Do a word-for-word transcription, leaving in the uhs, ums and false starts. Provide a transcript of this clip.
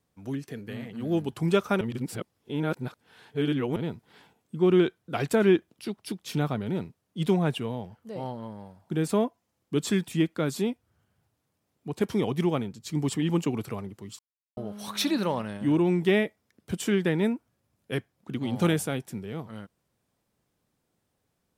모일 텐데 음, 요거 뭐 동작하는 이나 예를 들면 이거를 날짜를 쭉쭉 지나가면은 이동하죠. 네. 어. 그래서 며칠 뒤에까지 뭐 태풍이 어디로 가는지 지금 보시면 일본 쪽으로 들어가는 게 보이시죠? 어, 확실히 들어가네. 요런 게 표출되는 앱 그리고 어. 인터넷 사이트인데요. 네.